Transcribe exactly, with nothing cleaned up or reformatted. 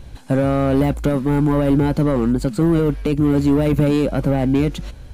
र ल्यापटपमा मोबाइलमा अथवा भन्न सक्छौँ यो टेक्नोलोजी वाइफाई अथवा नेट